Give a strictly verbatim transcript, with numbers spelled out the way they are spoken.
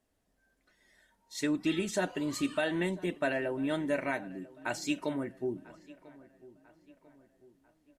Se utiliza principalmente para la unión de rugby, así como el fútbol.